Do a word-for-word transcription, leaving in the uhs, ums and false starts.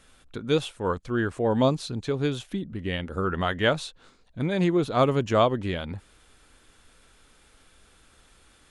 Did this for three or four months until his feet began to hurt him, I guess, and then he was out of a job again.